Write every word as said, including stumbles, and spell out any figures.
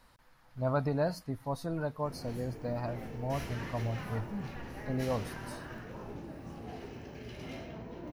Nevertheless, the fossil record suggests they have more in common with the teleosts.